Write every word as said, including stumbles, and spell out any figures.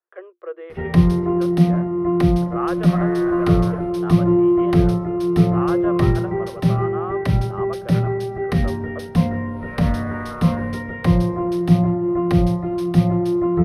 दक्खन् प्रदेशे राजमहलनगरस्य नामधेयेन राजमहलपर्वतानां नामकरणं कृतम् अस्ति।